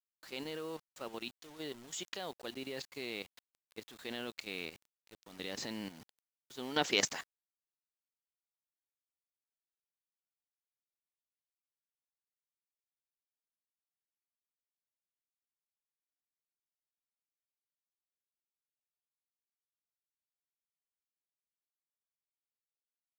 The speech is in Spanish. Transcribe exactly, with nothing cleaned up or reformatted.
género favorito, güey, de música? ¿O cuál dirías que es tu género que, que pondrías en, pues, en una fiesta?